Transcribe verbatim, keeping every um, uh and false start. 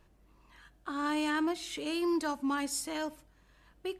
I am ashamed of myself